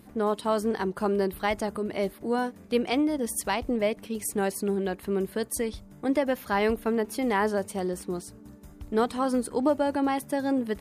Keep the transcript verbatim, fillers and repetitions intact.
Nordhausen am kommenden Freitag um elf Uhr, dem Ende des Zweiten Weltkriegs neunzehnhundertfünfundvierzig und der Befreiung vom Nationalsozialismus. Nordhausens Oberbürgermeisterin wird